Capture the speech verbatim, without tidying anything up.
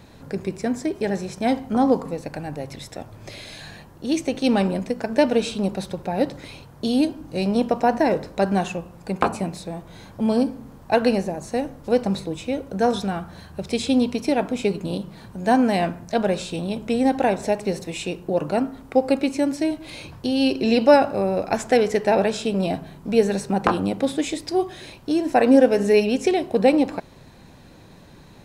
компетенции и разъясняют налоговое законодательство. Есть такие моменты, когда обращения поступают и не попадают под нашу компетенцию. Мы, организация, в этом случае должна в течение пяти рабочих дней данное обращение перенаправить в соответствующий орган по компетенции и либо э, оставить это обращение без рассмотрения по существу и информировать заявителя, куда необходимо.